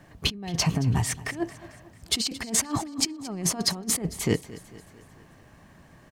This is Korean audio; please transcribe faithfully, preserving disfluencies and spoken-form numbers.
비말 차단 마스크, 주식회사 홍진경에서 전 세트,